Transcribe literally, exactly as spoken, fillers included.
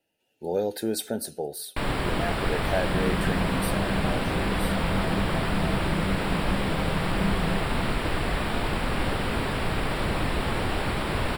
Loyal to his principles, he enacted a cadre training center in Algiers.